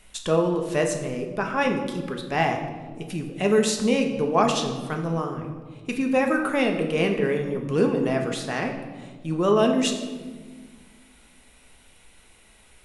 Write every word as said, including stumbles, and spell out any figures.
Stole a pheasant egg behind the keeper's back. If you've ever snigged the washing from the line. If you've ever crammed a gander in your bloomin' haversack, you will understand.